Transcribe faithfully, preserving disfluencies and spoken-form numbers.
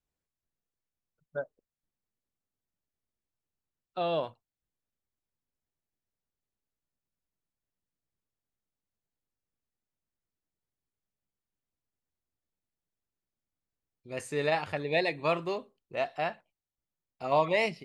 ف- اه بس لا، خلي بالك برضو، لا. هو ماشي.